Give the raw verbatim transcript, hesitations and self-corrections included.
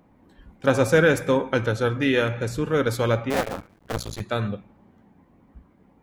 Tras hacer esto, al tercer día Jesús regresó á la tierra, resucitando.